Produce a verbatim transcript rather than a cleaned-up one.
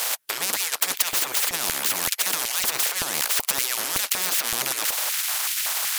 The movie is picked up some films or get a life experience that you want to pass on in the